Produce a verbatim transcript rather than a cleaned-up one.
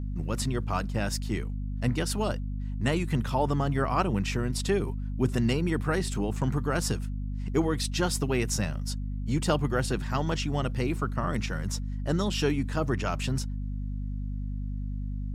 what's in your podcast queue. And guess what? Now you can call them on your auto insurance too with the Name Your Price tool from Progressive. It works just the way it sounds. You tell Progressive how much you want to pay for car insurance, and they'll show you coverage options